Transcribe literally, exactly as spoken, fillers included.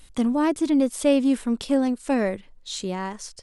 Then why didn't it save you from killing Ferd? She asked.